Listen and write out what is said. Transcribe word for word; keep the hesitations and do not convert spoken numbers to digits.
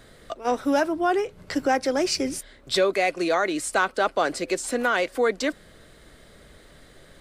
Well, whoever won it, congratulations. Joe Gagliardi stocked up on tickets tonight for a different